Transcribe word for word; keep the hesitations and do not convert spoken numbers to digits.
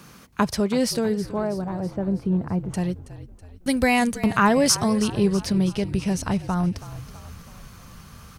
I've told you the story before. When I was seventeen, I decided to start a clothing brand, and I was only able to make it because I found